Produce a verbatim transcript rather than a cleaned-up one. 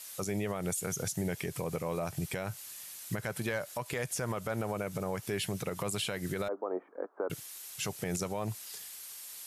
azért nyilván ezt, ezt, ezt mind a két oldalról látni kell. Meg hát ugye, aki egyszer már benne van ebben, ahogy te is mondtad, a gazdasági világban, és egyszer sok pénze van,